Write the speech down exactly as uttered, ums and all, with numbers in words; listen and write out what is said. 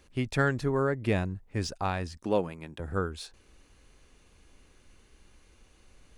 He turned to her again, his eyes glowing into hers.